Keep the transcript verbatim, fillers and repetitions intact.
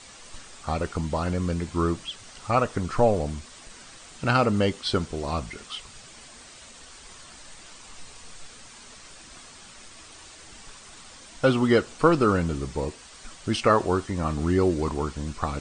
how to combine them into groups, how to control them, and how to make simple objects. As we get further into the book, we start working on real woodworking projects.